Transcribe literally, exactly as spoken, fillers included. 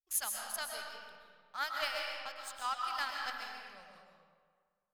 ಸಮೋಸ ಬೇಕಿತ್ತು, ಆದ್ರೆ ಅದು ಸ್ಟಾಕ್ ಇಲ್ಲ ಅಂತ ಹೇಳಿದ್ರು.